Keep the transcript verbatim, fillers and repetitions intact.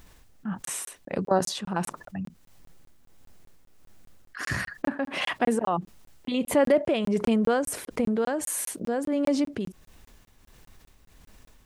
Nossa, eu gosto de churrasco também. Mas, ó, pizza depende. Tem duas, tem duas, duas linhas de pizza.